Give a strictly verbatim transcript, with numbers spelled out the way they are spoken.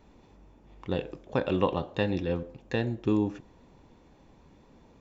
ya so like I think ten to fifteen years ago